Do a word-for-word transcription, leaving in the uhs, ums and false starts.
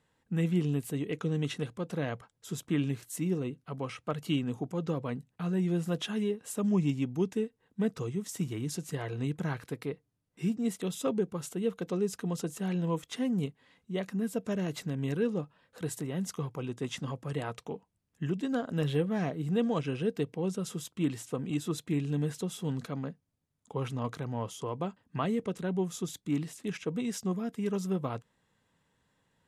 не вільницею економічних потреб, суспільних цілей або ж партійних уподобань, але й визначає саму її бути метою всієї соціальної практики. Гідність особи постає в католицькому соціальному вченні як незаперечне мірило християнського політичного порядку. Людина не живе і не може жити поза суспільством і суспільними стосунками. Кожна окрема особа має потребу в суспільстві, щоби існувати і розвивати.